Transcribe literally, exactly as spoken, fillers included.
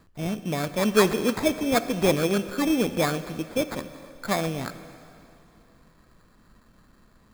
And Martha and Bridget were taking up the dinner when Putty went down into the kitchen, calling out,